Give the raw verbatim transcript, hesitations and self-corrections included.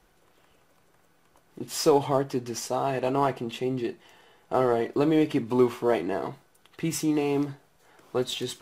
It's so hard to decide. I know I can change it. Alright, let me make it blue for right now. P C name, let's just